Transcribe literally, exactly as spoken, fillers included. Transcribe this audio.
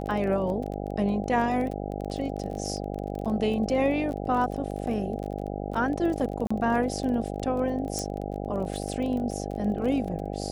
I wrote an entire treatise on the interior path of faith under the comparison of torrents or of streams and rivers.